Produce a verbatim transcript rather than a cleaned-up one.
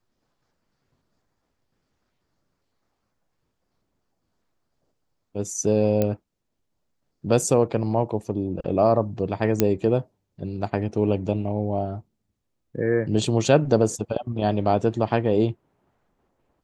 بس بس هو كان الموقف ال- الأقرب لحاجة زي كده، إن حكيته لك ده، إن هو ايه؟ مش مشادة بس، فاهم يعني، بعتت له حاجة إيه،